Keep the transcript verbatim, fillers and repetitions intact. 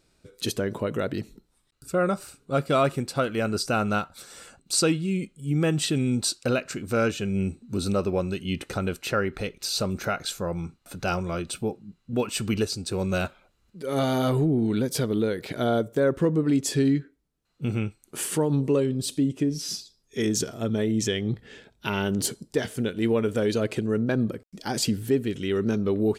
just don't quite grab you. Fair enough. I can, I can totally understand that. So you, you mentioned Electric Version was another one that you'd kind of cherry-picked some tracks from for downloads. What what should we listen to on there? Uh, ooh, let's have a look. Uh, there are probably two. Mm-hmm. From Blown Speakers is amazing, and definitely one of those I can remember, actually vividly remember walking